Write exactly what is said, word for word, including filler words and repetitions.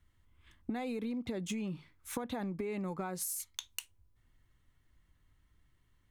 Nayi rimta jui fotan be nogas.